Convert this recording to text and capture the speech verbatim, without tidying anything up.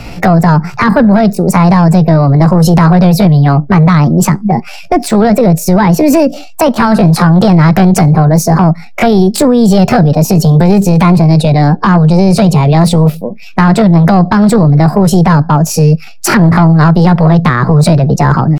构造，它会不会阻塞到这个我们的呼吸道，会对睡眠有蛮大影响的。那除了这个之外，是不是在挑选床垫啊跟枕头的时候，可以注意一些特别的事情，不是只是单纯的觉得啊，我就是睡起来比较舒服，然后就能够帮助我们的呼吸道保持畅通，然后比较不会打呼，睡得比较好呢？